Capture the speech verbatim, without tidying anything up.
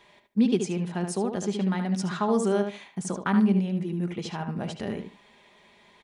Mir geht es jedenfalls so, dass ich in meinem Zuhause es so angenehm wie möglich haben möchte.